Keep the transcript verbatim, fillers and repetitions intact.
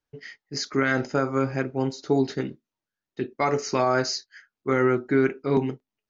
His grandfather had once told him that butterflies were a good omen.